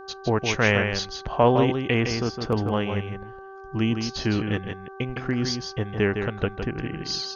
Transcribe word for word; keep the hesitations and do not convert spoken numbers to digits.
or trans polyacetylene leads to an increase in their conductivities.